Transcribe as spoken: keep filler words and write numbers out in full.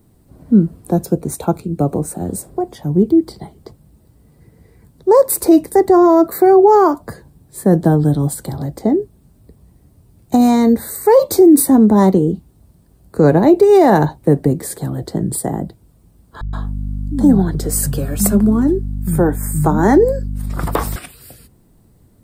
Hmm, that's what this talking bubble says. What shall we do tonight? Let's take the dog for a walk, said the little skeleton. And frighten somebody. Good idea, the big skeleton said. They want to scare someone for fun?